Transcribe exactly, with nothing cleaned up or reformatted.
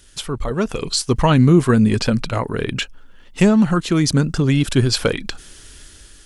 As for Pirithous, the prime mover in the attempted outrage, him Hercules meant to leave to his fate.